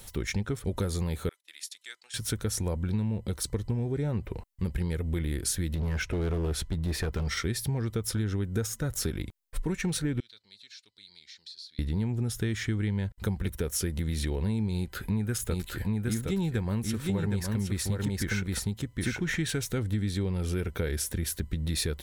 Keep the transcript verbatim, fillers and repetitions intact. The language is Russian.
источников указанные характеристики относятся к ослабленному экспортному варианту. Например, были сведения, что эр эл эс пятьдесят эн шесть может отслеживать до ста целей. Впрочем, следует отметить, что по имеющимся сведениям в настоящее время комплектация дивизиона имеет недостатки. недостатки. Евгений Доманцев Евгений в армейском, Доманцев, вестнике, в армейском пишет, вестнике пишет, текущий состав дивизиона зэ эр ка эс триста пятьдесят